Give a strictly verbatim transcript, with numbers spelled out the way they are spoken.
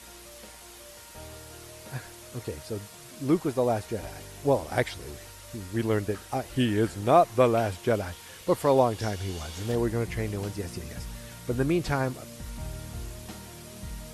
Okay, so Luke was the last Jedi. Well, actually, we learned that uh, he is not the last Jedi. But for a long time he was. And they were going to train new ones. Yes, yes, yes. But in the meantime,